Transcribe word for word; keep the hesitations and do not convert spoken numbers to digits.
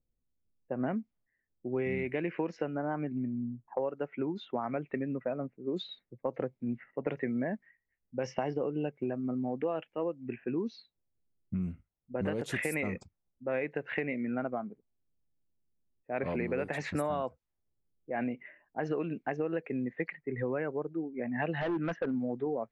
تمام. امم. وجالي فرصة إن أنا أعمل من الحوار ده فلوس، وعملت منه فعلا فلوس في فترة في فترة ما. بس عايز أقول لك لما الموضوع ارتبط بالفلوس امم. ما بدأت بقتش أتخنق. تستمتع. بقيت أتخنق من اللي أنا بعمله، مش عارف اه، ليه، ما بدأت بقتش أحس إن تستمتع. هو يعني. عايز أقول عايز أقول لك إن فكرة الهواية برضو، يعني هل هل مثلا الموضوع